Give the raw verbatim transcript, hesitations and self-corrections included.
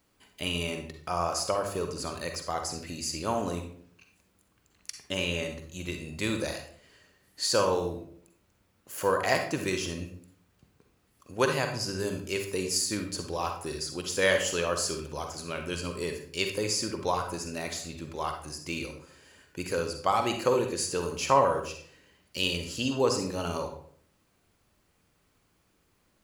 and uh, Starfield is on Xbox and P C only, and you didn't do that. So for Activision, what happens to them if they sue to block this, which they actually are suing to block this. There's no if. If they sue to block this and actually do block this deal, because Bobby Kotick is still in charge, and he wasn't going to